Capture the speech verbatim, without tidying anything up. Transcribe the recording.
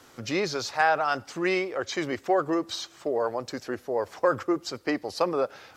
Jesus had on three, or excuse me, four groups, four, one, two, three, four, four groups of people. Some of the